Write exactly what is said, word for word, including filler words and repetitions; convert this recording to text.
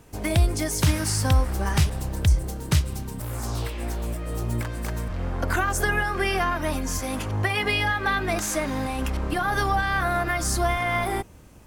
Things just feel so right. Across the room we are in sync. Baby, you're my missing link. You're the one, I swear.